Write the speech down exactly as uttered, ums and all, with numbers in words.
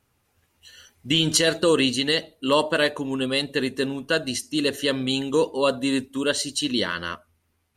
Di incerta origine, l'opera è comunemente ritenuta di stile fiammingo o addirittura siciliana.